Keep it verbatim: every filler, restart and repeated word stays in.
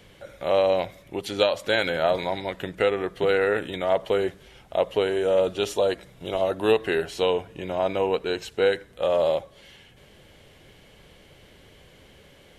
uh, which is outstanding. I, I'm a competitor player. You know, I play I play uh, just like, you know, I grew up here. So, you know, I know what to expect. Uh,